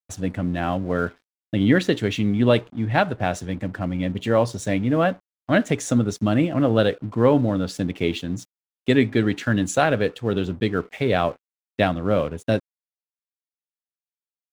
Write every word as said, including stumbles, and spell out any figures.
passive income now where, like in your situation, you like you have the passive income coming in, but you're also saying, you know what, I'm going to take some of this money, I'm going to let it grow more in those syndications, get a good return inside of it to where there's a bigger payout down the road. Is that